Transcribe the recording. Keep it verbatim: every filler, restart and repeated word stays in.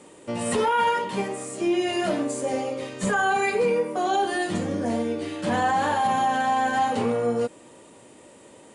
So I can see you and say sorry for the delay. I